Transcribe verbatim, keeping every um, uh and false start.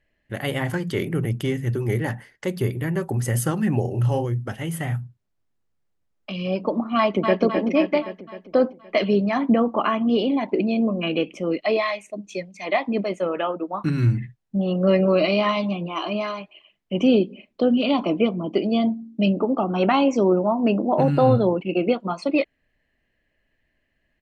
là a i phát triển đồ này kia, thì tôi nghĩ là cái chuyện đó nó cũng sẽ sớm hay muộn thôi, bà thấy sao? Ê, cũng hay, thực ra tôi cũng thích đấy. Tôi tại vì nhá, đâu có ai nghĩ là tự nhiên một ngày đẹp trời a i xâm chiếm trái đất như bây giờ đâu, đúng không? Ừ. Nhìn người người a i, nhà nhà a i. Thế thì tôi nghĩ là cái việc mà tự nhiên mình cũng có máy bay rồi đúng không? Mình cũng có Ừ. ô tô rồi, thì cái việc mà xuất hiện